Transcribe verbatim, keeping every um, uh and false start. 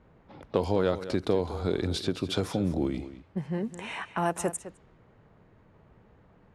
toho, jak tyto instituce fungují. Mm-hmm. Ale před